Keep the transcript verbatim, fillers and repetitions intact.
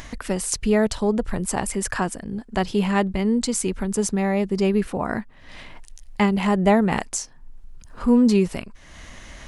breakfast, Pierre told the princess, his cousin, that he had been to see Princess Mary the day before and had there met. Whom do you think?